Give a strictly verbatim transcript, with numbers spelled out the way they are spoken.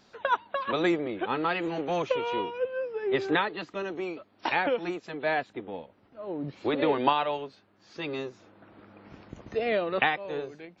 Believe me, I'm not even gonna bullshit you. It's not just gonna be athletes and basketball. Oh, shit. We're doing models, singers, damn, that's actors. Cold,